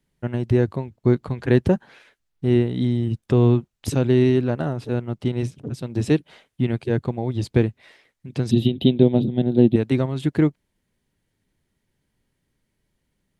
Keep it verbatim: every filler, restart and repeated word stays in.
una idea con- concreta, eh, y todo sale de la nada, o sea, no tienes razón de ser y uno queda como, uy, espere. Entonces sí entiendo más o menos la idea. Digamos, yo creo